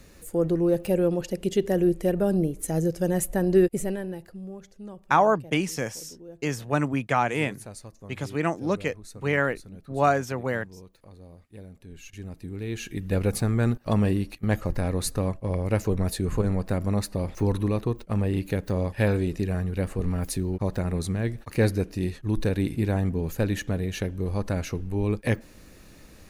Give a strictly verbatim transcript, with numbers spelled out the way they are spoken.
fordulója kerül most egy kicsit előtérbe, a négyszázötven esztendő, hiszen ennek most nap. Our basis is when we got in, because we don't look at where it was or where it's. Az a jelentős zsinati ülés itt Debrecenben, amelyik meghatározta a reformáció folyamatában azt a fordulatot, amelyiket a helvét irányú reformáció határoz meg, a kezdeti luteri irányból, felismerésekből, hatásokból.